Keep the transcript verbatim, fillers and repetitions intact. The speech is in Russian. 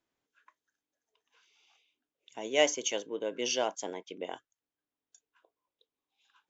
А я сейчас буду обижаться на тебя.